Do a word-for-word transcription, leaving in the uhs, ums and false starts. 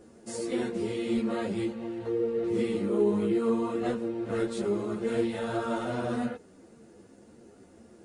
धीमहि धियो यो न प्रचोदयात्।